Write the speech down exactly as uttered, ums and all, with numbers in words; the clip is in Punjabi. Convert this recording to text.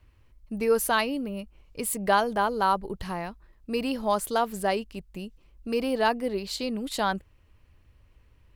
ਦਿਓਸਾਈ ਨੇ ਇਸ ਗੱਲ ਦਾ ਲਾਭ ਉਠਾਇਆ, ਮੇਰੀ ਹੌਸਲਾ-ਅਫਜ਼ਾਈ ਕੀਤੀ, ਮੇਰੇ ਰਗ-ਰੇਸ਼ੇ ਨੂੰ ਸ਼ਾਂਤ